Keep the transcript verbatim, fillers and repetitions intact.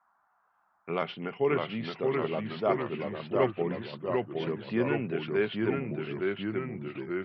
Las mejores Las vistas mejores de la ciudad de la metrópolis se obtienen desde este